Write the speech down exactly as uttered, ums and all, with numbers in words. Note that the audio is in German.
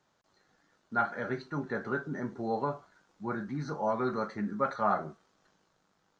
Nach Errichtung der dritten Empore wurde diese Orgel dorthin übertragen.